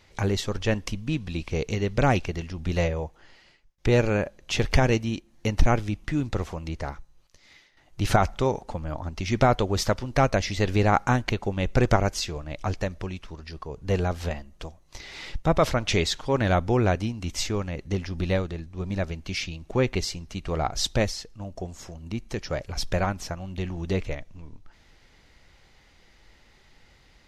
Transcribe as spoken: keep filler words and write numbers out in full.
alle sorgenti bibliche ed ebraiche del Giubileo per cercare di entrarvi più in profondità. Di fatto, come ho anticipato, questa puntata ci servirà anche come preparazione al tempo liturgico dell'Avvento. Papa Francesco, nella bolla di indizione del Giubileo del duemilaventicinque, che si intitola Spes non confundit, cioè la speranza non delude, che è